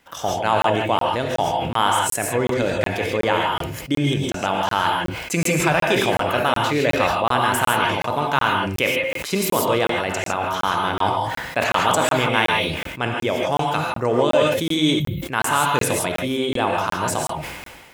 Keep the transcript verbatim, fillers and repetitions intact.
ของเรากันดีกว่าเรื่องของ Mars Sample Return การเก็บตัวอย่างดินหินจากดาวอังคารจริงๆภารกิจของมันก็ตามชื่อเลยครับว่า NASA เนี่ยเขาต้องการเก็บชิ้นส่วนตัวอย่างอะไรจากดาวอังคารมาเนาะแต่ถามว่าจะทำยังไงมันเกี่ยวข้องกับโรเวอร์ที่ NASA เคยส่งไปที่ดาวอังคารเมื่อสอง